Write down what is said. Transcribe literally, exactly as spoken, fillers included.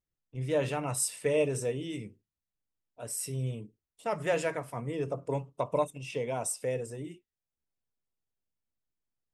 em viajar nas férias aí, assim, sabe, viajar com a família, tá pronto, tá próximo de chegar as férias aí.